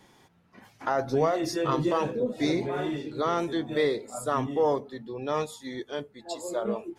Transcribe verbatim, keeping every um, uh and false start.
À droite, en pan coupé, grande baie sans porte donnant sur un petit salon.